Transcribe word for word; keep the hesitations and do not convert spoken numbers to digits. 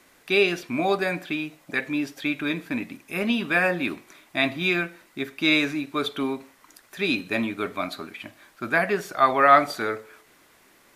k is more than three, that means three to infinity, any value. And here if k is equals to three, then you got one solution. So that is our answer